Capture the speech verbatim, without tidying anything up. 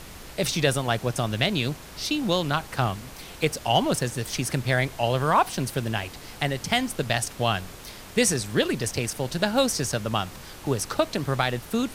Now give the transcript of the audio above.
If she doesn't like what's on the menu, she will not come. It's almost as if she's comparing all of her options for the night and attends the best one. This is really distasteful to the hostess of the month, who has cooked and provided food